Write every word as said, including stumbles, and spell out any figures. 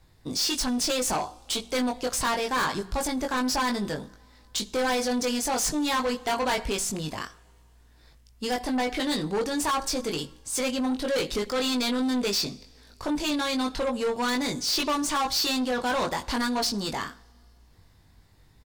시 전체에서 쥐떼 목격 사례가 육 퍼센트 감소하는 등 쥐떼와의 전쟁에서 승리하고 있다고 발표했습니다. 이 같은 발표는 모든 사업체들이 쓰레기 봉투를 길거리에 내놓는 대신 컨테이너에 넣도록 요구하는 시범 사업 시행 결과로 나타난 것입니다.